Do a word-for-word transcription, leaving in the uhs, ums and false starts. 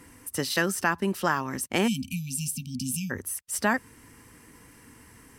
to show-stopping flowers and irresistible desserts. Start